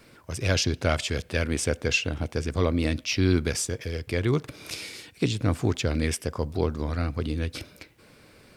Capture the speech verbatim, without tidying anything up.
Az első távcsövet természetesen, hát ez valamilyen csőbe került. Kicsit olyan furcsán néztek a boltban rám, hogy én egy